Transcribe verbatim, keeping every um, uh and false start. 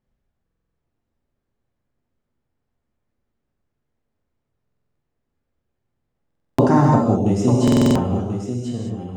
ก้านกับผมโดยสิ้นเชิงโดยสิ้นเชิง